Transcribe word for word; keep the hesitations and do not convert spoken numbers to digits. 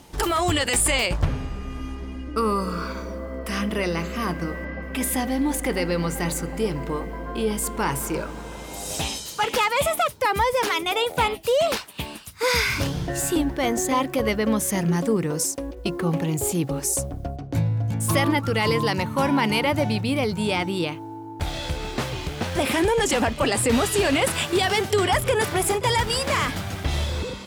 Toma uno de C. Oh, tan relajado que sabemos que debemos dar su tiempo y espacio. Porque a veces actuamos de manera infantil. Sin pensar que debemos ser maduros y comprensivos. Ser natural es la mejor manera de vivir el día a día. Dejándonos llevar por las emociones y aventuras que nos presenta la vida.